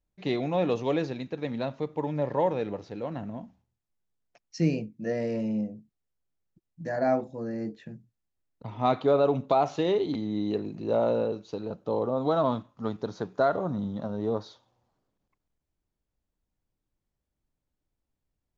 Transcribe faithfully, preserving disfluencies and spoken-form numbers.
que uno de los goles del Inter de Milán fue por un error del Barcelona, ¿no? Sí, de, de Araujo, de hecho. Ajá, que iba a dar un pase y él ya se le atoró. Bueno, lo interceptaron y adiós.